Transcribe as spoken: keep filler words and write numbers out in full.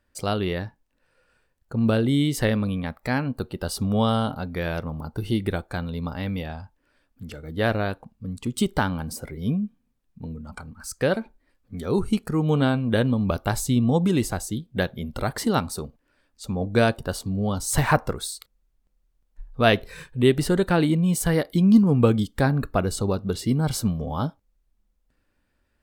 selalu ya. Kembali saya mengingatkan untuk kita semua agar mematuhi gerakan lima M ya. Menjaga jarak, mencuci tangan sering, menggunakan masker, menjauhi kerumunan, dan membatasi mobilisasi dan interaksi langsung. Semoga kita semua sehat terus. Baik, di episode kali ini saya ingin membagikan kepada Sobat Bersinar semua